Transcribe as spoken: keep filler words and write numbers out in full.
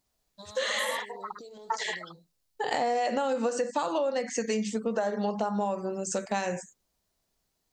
Nossa, não tem montador. É, não, e você falou, né, que você tem dificuldade de montar móvel na sua casa.